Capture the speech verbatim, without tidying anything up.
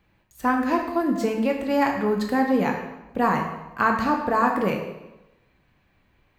ᱥᱟᱸᱜᱷᱟᱨ ᱠᱷᱚᱱ ᱡᱮᱜᱮᱫ ᱨᱮᱭᱟᱜ ᱨᱳᱡᱽᱜᱟᱨ ᱨᱮᱭᱟᱜ ᱯᱨᱟᱭ ᱟᱫᱷᱟ ᱯᱨᱟᱜᱽ ᱨᱮ